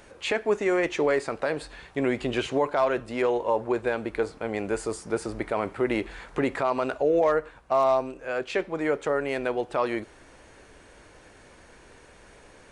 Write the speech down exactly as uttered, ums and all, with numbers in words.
Check with your H O A. Sometimes, you know, you can just work out a deal uh, with them, because I mean this is this is becoming pretty pretty common. Or um, uh, check with your attorney, and they will tell you.